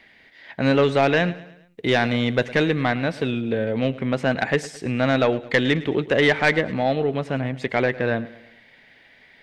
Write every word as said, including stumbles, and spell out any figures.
انا لو زعلان يعني بتكلم مع الناس اللي ممكن مثلا احس ان انا لو اتكلمت وقلت اي حاجه ما عمره مثلا هيمسك عليا كلام.